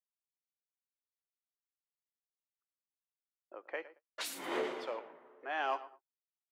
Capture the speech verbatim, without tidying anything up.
Okay, so now